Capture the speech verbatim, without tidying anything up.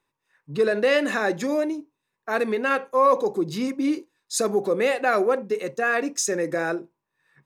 gila nden ha joni arminat o koko jiiɓi sabu ko meeɗa wadde e tarik Sénégal.